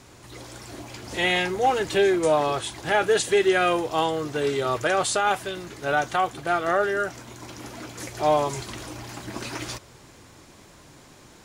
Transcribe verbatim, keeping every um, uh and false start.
and wanted to uh, have this video on the uh, bell siphon that I talked about earlier. Um,